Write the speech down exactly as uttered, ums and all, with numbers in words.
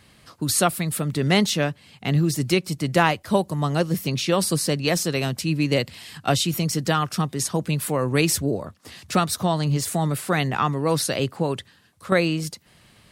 who's suffering from dementia and who's addicted to Diet Coke, among other things. She also said yesterday on T V that uh, she thinks that Donald Trump is hoping for a race war. Trump's calling his former friend Omarosa a, quote, crazed